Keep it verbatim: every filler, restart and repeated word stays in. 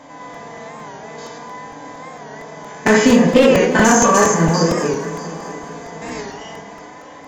Афина, привет, она классная музыка.